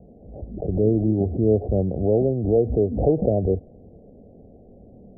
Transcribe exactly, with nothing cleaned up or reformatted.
Today we will hear from Roland Grocer co-founder